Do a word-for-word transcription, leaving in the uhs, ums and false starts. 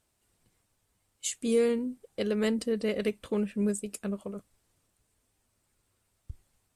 Spielen Elemente der elektronischen Musik eine Rolle?